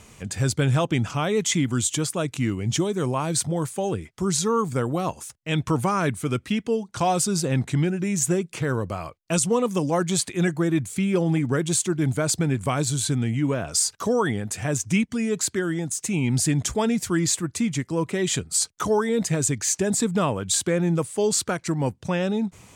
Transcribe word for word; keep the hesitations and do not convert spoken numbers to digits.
has been helping high achievers just like you enjoy their lives more fully, preserve their wealth, and provide for the people, causes, and communities they care about. As one of the largest integrated fee-only registered investment advisors in the U S, Corient has deeply experienced teams in twenty-three strategic locations. Corient has extensive knowledge spanning the full spectrum of planning,